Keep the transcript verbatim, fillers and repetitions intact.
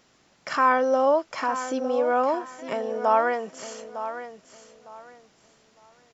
Carlo, Casimiro, and Laurence.